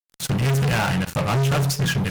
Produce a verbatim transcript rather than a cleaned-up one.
Zudem sieht er eine Verwandtschaft zwischen